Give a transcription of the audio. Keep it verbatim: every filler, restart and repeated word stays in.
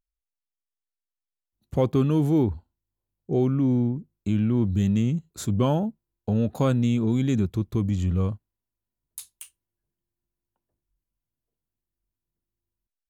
Porto-Novo olú ìlú Benin ṣùgbọ́n òun kọ́ ni orílẹ̀-èdè tó tóbi jùlọ.